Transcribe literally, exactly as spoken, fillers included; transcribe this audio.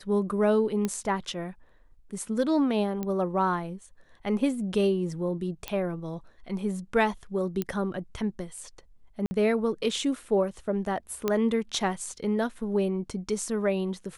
will grow in stature. This little man will arise, and his gaze will be terrible, and his breath will become a tempest, and there will issue forth from that slender chest enough wind to disarrange the